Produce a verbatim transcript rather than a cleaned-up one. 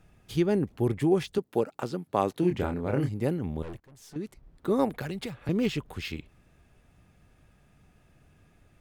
ہیوین پرجوش تہٕ پرعزم پالتو جانورن ہٕنٛدٮ۪ن مٲلکن سۭتۍ کٲم کرٕنۍ چھےٚ ہمیشہٕ خوشی۔